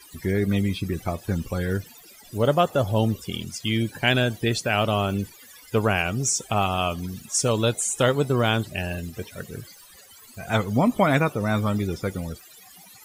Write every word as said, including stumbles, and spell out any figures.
good. Maybe he should be a top ten player. What about the home teams? You kind of dished out on the Rams. Um, so let's start with the Rams and the Chargers. At one point, I thought the Rams might be the second worst